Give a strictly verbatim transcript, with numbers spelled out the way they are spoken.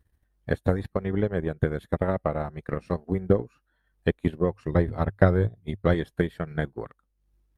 Está disponible mediante descarga para Microsoft Windows, Xbox Live Arcade y PlayStation Network.